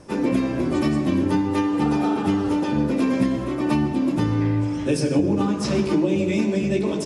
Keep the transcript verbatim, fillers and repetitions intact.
They said, all I take away near me, they got a